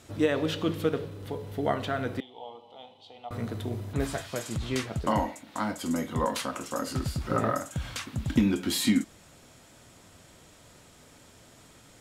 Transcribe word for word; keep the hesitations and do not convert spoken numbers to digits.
Yeah, which good for the for, for what I'm trying to do, or don't say nothing at all. And the sacrifices did you have to make? Oh, I had to make a lot of sacrifices uh, yeah. in the pursuit